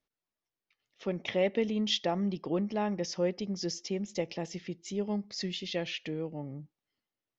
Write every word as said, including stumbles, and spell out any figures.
Von Kraepelin stammen die Grundlagen des heutigen Systems der Klassifizierung psychischer Störungen.